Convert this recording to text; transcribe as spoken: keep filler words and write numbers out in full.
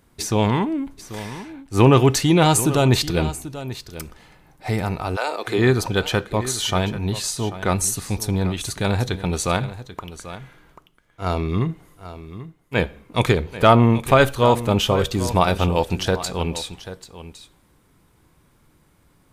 Ich so, hm? So eine Routine hast du da nicht drin. Hey an alle, okay, das mit der Chatbox scheint nicht so ganz zu funktionieren, wie ich das gerne hätte. Kann das sein? Ähm, nee, okay, dann pfeift drauf, dann schaue ich dieses Mal einfach nur auf den Chat und